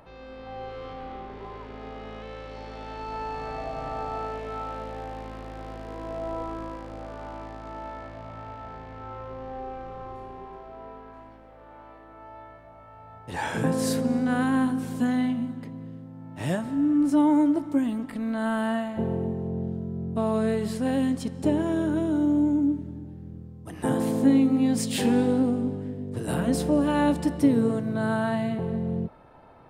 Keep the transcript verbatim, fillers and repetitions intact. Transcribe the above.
It hurts when I think heaven's on the brink and I always let you down. When nothing is true, the lies will have to do, and I